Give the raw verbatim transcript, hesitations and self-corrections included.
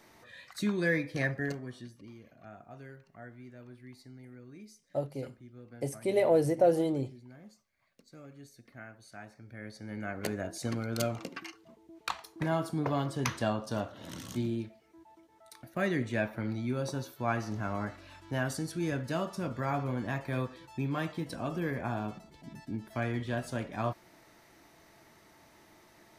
To Larry Camper, which is the uh, other R V that was recently released. Ok. Est-ce qu'il est aux États-Unis? Nice. So just a kind of a size comparison, they're not really that similar though. Now let's move on to Delta, the fighter jet from the U S S Eisenhower. Now since we have Delta, Bravo, and Echo, we might get to other uh, fighter jets like Alpha.